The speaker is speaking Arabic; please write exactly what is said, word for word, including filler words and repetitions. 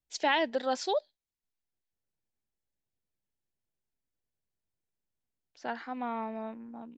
في عهد الرسول. بصراحة ما ما ما,